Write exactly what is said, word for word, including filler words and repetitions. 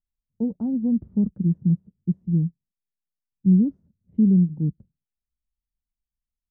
All I Want for Christmas Is You. Muse, Feeling Good.